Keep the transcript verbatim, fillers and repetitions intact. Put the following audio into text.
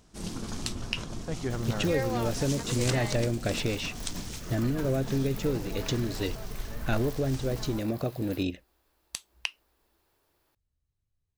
Ekyozi noobaasa n'okukinywera aha caayi omu kasheeshe namunonga waatunga ekyozi ekinuzire ahabw'okuba nikiba kiinemu akakunuriira.